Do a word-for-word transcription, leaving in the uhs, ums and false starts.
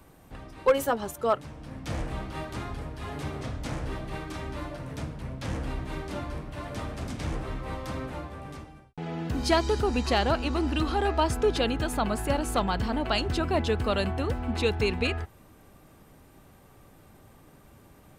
ওড়িশা ভাস্কর। जातक विचार एवं गृहर वास्तु जनित समस्यार समाधान पाई जोगाजोग करंतु ज्योतिर्विद।